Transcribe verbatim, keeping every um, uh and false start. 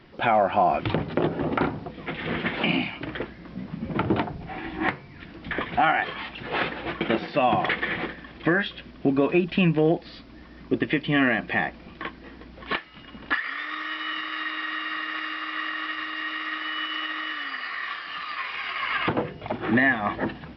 Power hog. Alright, the saw. First, we'll go eighteen volts with the fifteen hundred amp pack. Now,